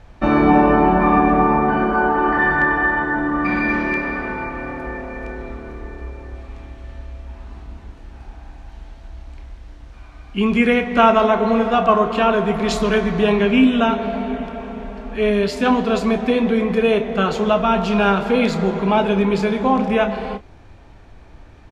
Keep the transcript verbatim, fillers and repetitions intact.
In diretta dalla comunità parrocchiale di Cristo Re di Biancavilla, eh, stiamo trasmettendo in diretta sulla pagina Facebook Madre di Misericordia